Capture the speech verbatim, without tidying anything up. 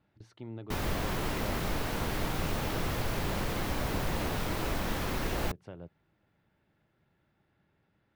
z kim negocjować cele.